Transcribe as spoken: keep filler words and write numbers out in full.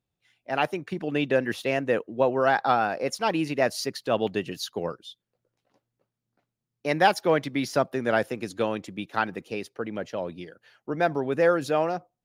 And I think people need to understand that what we're at, uh, it's not easy to have six double-digit scores. And that's going to be something that I think is going to be kind of the case pretty much all year. Remember, with Arizona,